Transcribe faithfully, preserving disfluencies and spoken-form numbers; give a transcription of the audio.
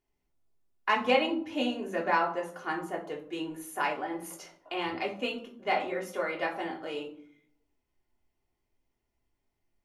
I'm getting pings about this concept of being silenced, and I think that your story definitely